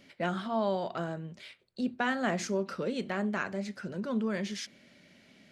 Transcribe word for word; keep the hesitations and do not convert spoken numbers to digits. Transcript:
然后，嗯，一般来说可以单打，但是可能更多人是